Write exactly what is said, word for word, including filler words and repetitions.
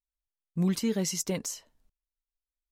Multiresistent.